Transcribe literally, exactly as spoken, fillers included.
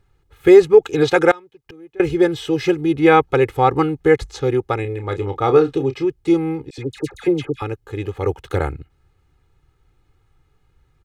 فیس بُک، انسٹاگرام تہٕ ٹویٹر ہِوین سوشل میڈیا پلیٹ فارمَن پٮ۪ٹھ ژھٲرِو پنٕنۍ مدِ مُقابلہٕ تہٕ وٕچھِو تِم زِ کِتھ کٔنۍ چھِ پانہٕ خرید و فروخت کران۔